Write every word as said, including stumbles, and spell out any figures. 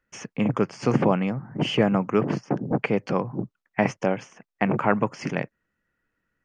Include sulfonyl, cyano groups, keto, esters, and carboxylates.